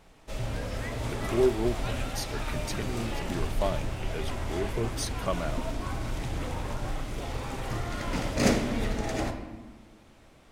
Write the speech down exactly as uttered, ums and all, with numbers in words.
The core rule plans are continuing to be refined as rulebooks come out.